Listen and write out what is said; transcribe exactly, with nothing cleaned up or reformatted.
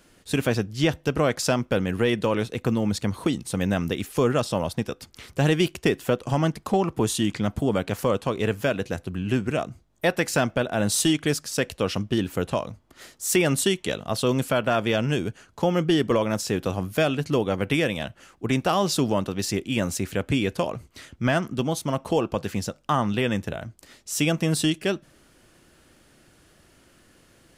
så är det faktiskt ett jättebra exempel med Ray Dalios ekonomiska maskin som vi nämnde i förra sommaravsnittet. Det här är viktigt för att har man inte koll på hur cyklerna påverkar företag är det väldigt lätt att bli lurad. Ett exempel är en cyklisk sektor som bilföretag. Sencykel, alltså ungefär där vi är nu, kommer bilbolagen att se ut att ha väldigt låga värderingar och det är inte alls ovanligt att vi ser ensiffriga P E-tal. Men då måste man ha koll på att det finns en anledning till det här. Sent i en cykel